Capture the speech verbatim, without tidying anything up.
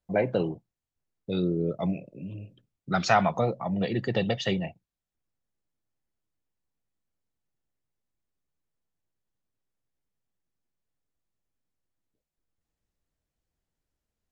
lấy từ từ ông, làm sao mà có ông nghĩ được cái tên Pepsi này?